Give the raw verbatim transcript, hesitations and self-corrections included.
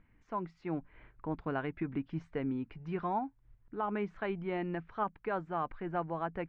Sanctions contre la République islamique d'Iran. L'armée israélienne frappe Gaza après avoir attaqué